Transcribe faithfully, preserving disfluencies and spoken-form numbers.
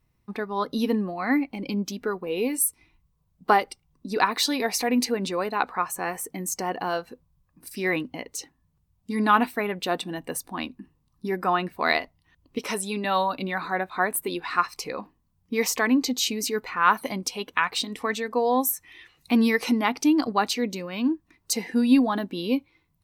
comfortable even more and in deeper ways, but you actually are starting to enjoy that process instead of fearing it. You're not afraid of judgment at this point. You're going for it because you know in your heart of hearts that you have to. You're starting to choose your path and take action towards your goals, and you're connecting what you're doing to who you want to be